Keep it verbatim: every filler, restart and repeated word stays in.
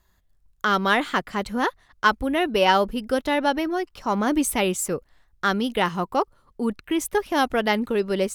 আমাৰ শাখাত হোৱা আপোনাৰ বেয়া অভিজ্ঞতাৰ বাবে মই ক্ষমা বিচাৰিছোঁ। আমি গ্ৰাহকক উৎকৃষ্ট সেৱা প্ৰদান কৰিবলৈ